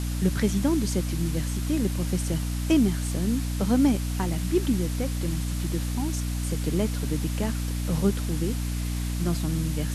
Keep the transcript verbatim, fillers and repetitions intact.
Le président de cette université, le professeur Emerson, remet à la bibliothèque de l'Institut de France cette lettre de Descartes retrouvée dans son université.